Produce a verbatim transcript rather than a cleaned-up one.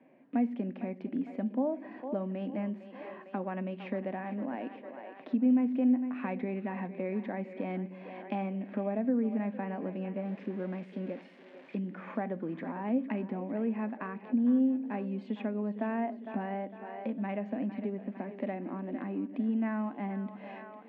my skincare to be simple, low maintenance. I want to make sure that I'm like keeping my skin hydrated. I have very dry skin, and for whatever reason, I find that living in Vancouver, my skin gets incredibly dry. I don't really have acne. I used to struggle with that, but it might have something to do with the fact that I'm on an I U D now, and